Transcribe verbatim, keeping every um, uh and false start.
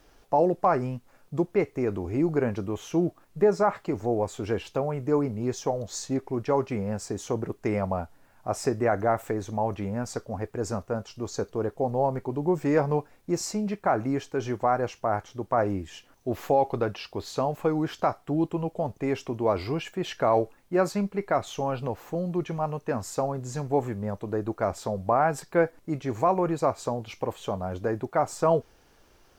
Paulo Paim, do P T do Rio Grande do Sul, desarquivou a sugestão e deu início a um ciclo de audiências sobre o tema. A C D H fez uma audiência com representantes do setor econômico do governo e sindicalistas de várias partes do país. O foco da discussão foi o Estatuto no contexto do ajuste fiscal e as implicações no Fundo de Manutenção e Desenvolvimento da Educação Básica e de Valorização dos Profissionais da Educação,